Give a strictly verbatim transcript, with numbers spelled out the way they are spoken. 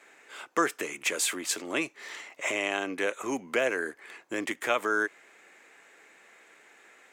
birthday just recently, and uh, who better than to cover